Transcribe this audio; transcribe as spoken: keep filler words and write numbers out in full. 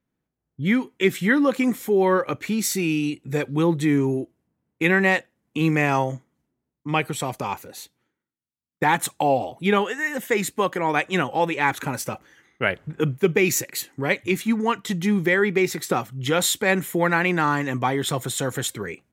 You, if you're looking for a P C that will do internet, email, Microsoft Office, that's all. You know, Facebook and all that, you know, all the apps kind of stuff. Right. The, the basics, right? If you want to do very basic stuff, just spend four ninety-nine and buy yourself a Surface three.